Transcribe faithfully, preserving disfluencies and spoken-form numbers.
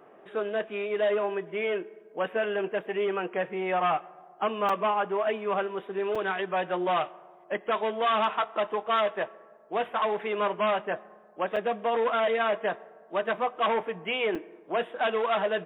سنتي إلى يوم الدين وسلم تسليما كثيرا. أما بعد، أيها المسلمون عباد الله، اتقوا الله حق تقاته واسعوا في مرضاته وتدبروا آياته وتفقهوا في الدين واسألوا أهل الدين